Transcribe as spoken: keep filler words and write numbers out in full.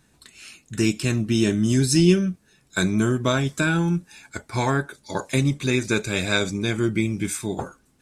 They can be a museum, a nearby town, a park, or any place that I have never been before.